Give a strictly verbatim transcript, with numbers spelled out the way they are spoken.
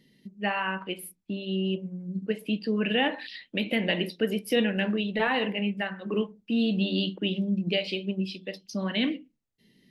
Questi, questi tour mettendo a disposizione una guida e organizzando gruppi di dieci quindici persone